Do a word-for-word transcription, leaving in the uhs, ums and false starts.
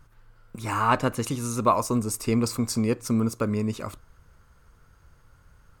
Ja, tatsächlich ist es aber auch so ein System, das funktioniert zumindest bei mir nicht auf